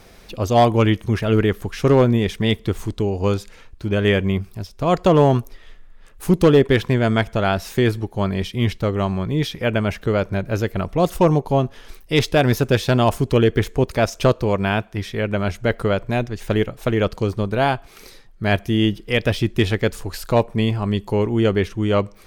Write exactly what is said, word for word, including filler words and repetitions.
Az algoritmus előrébb fog sorolni, és még több futóhoz tud elérni ez a tartalom. Futólépés néven megtalálsz Facebookon és Instagramon is, érdemes követned ezeken a platformokon, és természetesen a Futólépés Podcast csatornát is érdemes bekövetned, vagy felira- feliratkoznod rá, mert így értesítéseket fogsz kapni, amikor újabb és újabb